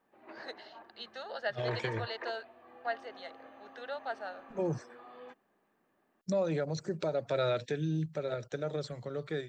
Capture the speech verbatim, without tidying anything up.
¿Y tú? O sea, si no Ok. tienes boleto, ¿cuál sería? ¿Futuro o pasado? Uf. No, digamos que para, para darte el, para darte la razón con lo que